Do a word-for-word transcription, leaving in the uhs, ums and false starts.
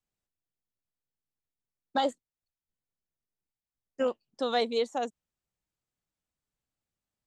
Mas tu, tu vai vir sozinho?